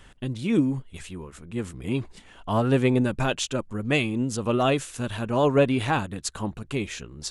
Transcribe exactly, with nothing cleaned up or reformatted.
And you, if you will forgive me, are living in the patched-up remains of a life that had already had its complications.